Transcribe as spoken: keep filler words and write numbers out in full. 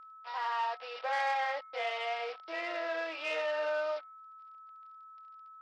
Happy birthday to you.